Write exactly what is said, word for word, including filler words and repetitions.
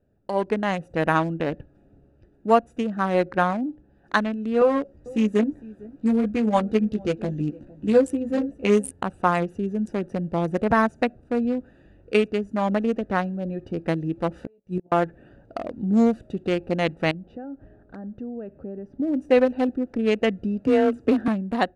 organized around it. What's the higher ground? And in Leo season, you would be wanting to take a leap. Leo season is a fire season, so it's in positive aspect for you. It is normally the time when you take a leap of faith. You are uh, moved to take an adventure. And two Aquarius moons, they will help you create the details behind that